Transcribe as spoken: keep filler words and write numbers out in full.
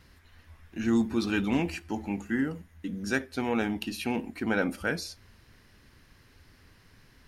Je vous poserai donc, pour conclure, exactement la même question que Madame Fraysse.